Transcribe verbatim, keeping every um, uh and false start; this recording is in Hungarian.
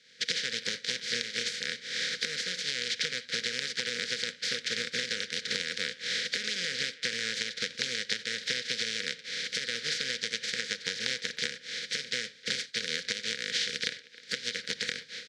kiszorítottak vissza. A szociális törökködő mozgalom, azaz a szociális megalapult valójában. Ő mindent megtenni azért, hogy minél többen felfigyeljenek erre a huszonegyedik századhoz méltatlan, egyben megtanultabb jelenségre. Rövidek után.